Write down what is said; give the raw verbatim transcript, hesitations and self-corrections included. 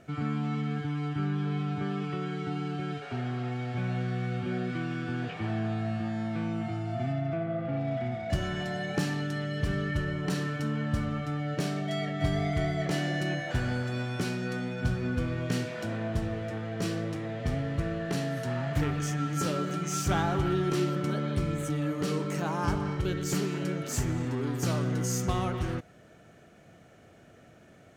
Pictures of you shrouded in the ethereal caught between two words on the smart